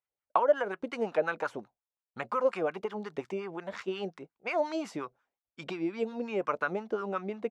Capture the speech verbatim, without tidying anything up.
Ahora la repiten en Canal Kazoo. Me acuerdo que Barreto era un detective de buena gente, medio misio, y que vivía en un mini departamento de un ambiente